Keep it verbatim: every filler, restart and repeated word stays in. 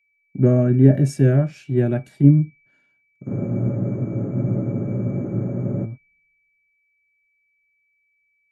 Bah, il y a S C H, il y a la crime, heu